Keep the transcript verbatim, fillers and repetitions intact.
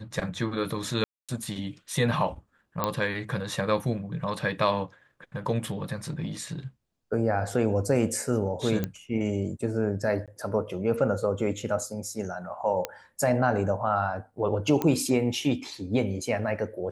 讲究的都是自己先好，然后才可能想到父母，然后才到可能工作这样子的意思。对呀，所以我这一次我会是，去，就是在差不多九月份的时候就会去到新西兰，然后在那里的话，我我就会先去体验一下那个国